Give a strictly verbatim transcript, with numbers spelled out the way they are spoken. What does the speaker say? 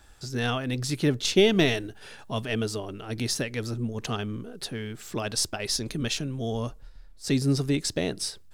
is now an executive chairman of Amazon. I guess that gives him more time to fly to space and commission more seasons of The Expanse.